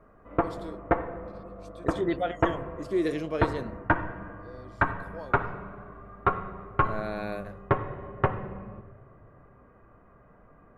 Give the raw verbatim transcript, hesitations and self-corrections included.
je te... Est-ce qu'il est parisien? Est-ce qu'il est des régions parisiennes? euh, Je crois, oui. Euh...